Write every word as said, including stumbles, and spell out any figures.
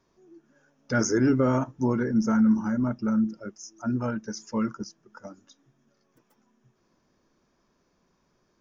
Da Silva wurde in seinem Heimatland als „Anwalt des Volkes“ bekannt.